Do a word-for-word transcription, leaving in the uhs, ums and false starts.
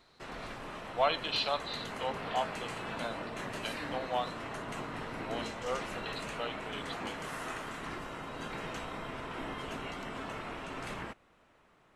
Why the shots stop after the event and no one on Earth is trying to explain?